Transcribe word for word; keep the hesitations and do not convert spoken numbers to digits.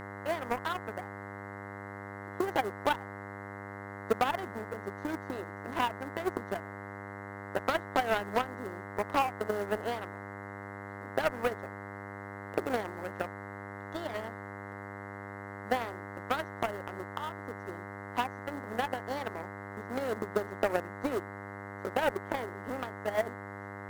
animal alphabet. Here's how you play. Divide a group into two teams and have them face each other. The first player on one team will call for the name of an animal. That'll be Rachel. Pick an animal, Rachel. Deer. Then, the first player on the opposite team has to think of another animal whose name begins with the letter D. So that'll be Kenny. He might say,